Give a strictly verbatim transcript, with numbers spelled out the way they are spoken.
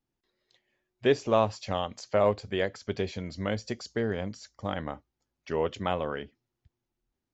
This last chance fell to the expedition's most experienced climber, George Mallory.